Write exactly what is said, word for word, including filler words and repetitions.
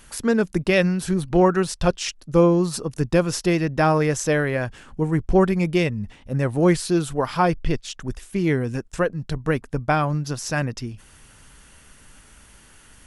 Spokesmen of the Gens whose borders touched those of the devastated Dalias area were reporting again, and their voices were high-pitched with fear that threatened to break the bounds of sanity.